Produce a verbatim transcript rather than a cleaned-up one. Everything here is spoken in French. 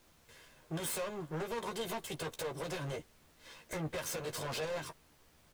Nous sommes le vendredi vingt-huit octobre dernier. Une personne étrangère